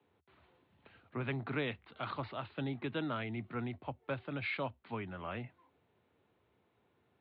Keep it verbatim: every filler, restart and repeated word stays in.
Roedd yn grêt achos athon ni gyda nain i brynu popeth yn y siop fwy neu lai.